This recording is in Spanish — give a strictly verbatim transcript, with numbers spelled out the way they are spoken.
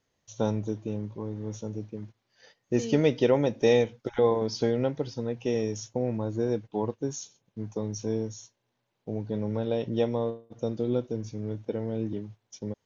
Bastante tiempo, es bastante tiempo. Es que Sí. me quiero meter, pero soy una persona que es como más de deportes, entonces como que no me la ha llamado tanto la atención meterme al gym.